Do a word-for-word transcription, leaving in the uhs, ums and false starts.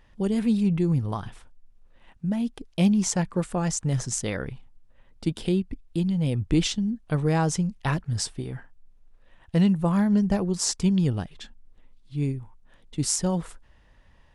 Whatever you do in life, make any sacrifice necessary to keep in an ambition-arousing atmosphere, an environment that will stimulate you to self